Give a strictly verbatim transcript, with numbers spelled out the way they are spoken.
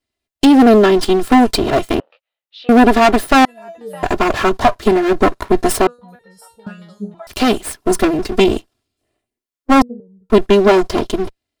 Even in nineteen forty, I think, she would have had a fair idea about how popular a book with the subtitle case was going to be. Rosalind would be well taken